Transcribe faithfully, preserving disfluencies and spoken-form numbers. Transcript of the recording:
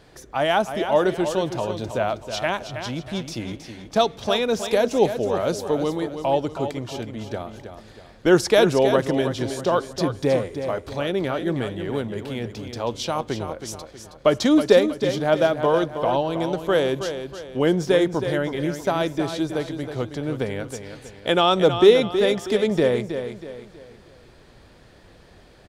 I asked the artificial intelligence app ChatGPT to help plan a schedule for us for when we, all the cooking should be done. Their schedule recommends you start today by planning out your menu and making a detailed shopping list. By Tuesday, you should have that bird thawing in the fridge. Wednesday, preparing any side dishes that can be cooked in advance. And on the big Thanksgiving day,